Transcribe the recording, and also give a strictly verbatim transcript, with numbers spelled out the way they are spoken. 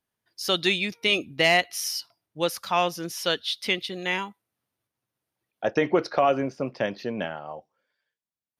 So do you think that's what's causing such tension now? I think what's causing some tension now